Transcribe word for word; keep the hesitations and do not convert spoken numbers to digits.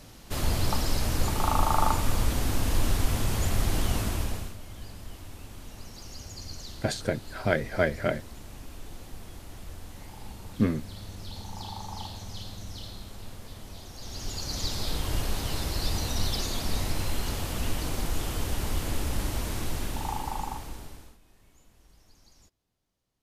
確かに。はいはいはい。うん。